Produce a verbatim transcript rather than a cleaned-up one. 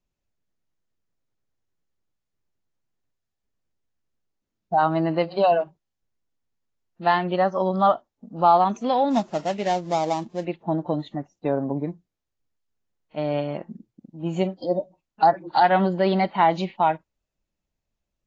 Tahmin edebiliyorum. Ben biraz onunla bağlantılı olmasa da biraz bağlantılı bir konu konuşmak istiyorum bugün. Ee, bizim ar- ar- aramızda yine tercih farkı